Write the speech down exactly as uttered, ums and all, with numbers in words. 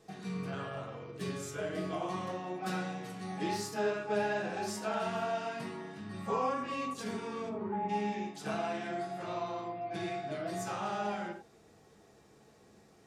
Nou, dit very moment is the best time for me to retire from ignorance.